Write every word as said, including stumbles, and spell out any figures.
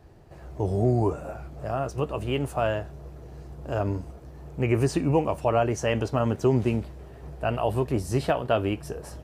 Ruhe. Ja, es wird auf jeden Fall ähm, eine gewisse Übung erforderlich sein, bis man mit so einem Ding dann auch wirklich sicher unterwegs ist.